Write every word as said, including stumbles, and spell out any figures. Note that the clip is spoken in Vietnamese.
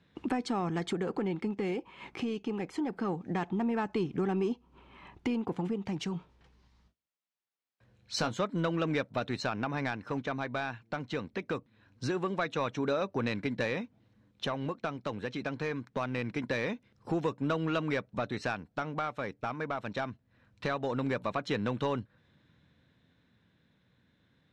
vai trò là trụ đỡ của nền kinh tế khi kim ngạch xuất nhập khẩu đạt năm mươi ba tỷ đô la Mỹ. Tin của phóng viên Thành Trung. Sản xuất nông lâm nghiệp và thủy sản năm hai không hai ba tăng trưởng tích cực, giữ vững vai trò trụ đỡ của nền kinh tế. Trong mức tăng tổng giá trị tăng thêm toàn nền kinh tế, khu vực nông lâm nghiệp và thủy sản tăng ba phẩy tám mươi ba phần trăm, theo Bộ Nông nghiệp và Phát triển Nông thôn.